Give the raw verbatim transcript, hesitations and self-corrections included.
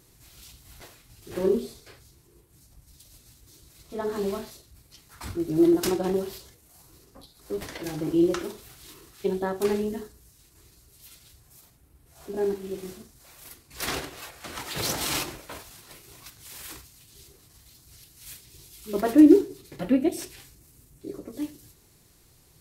Tunis. Silang hanwas. Hindi naman ako nag-hanwas. Ito, grabe ang init oh. Pinatapon na nila. Sobrang nakikita nito. Babadoy no? Babadoy guys. Hindi ko to tayo.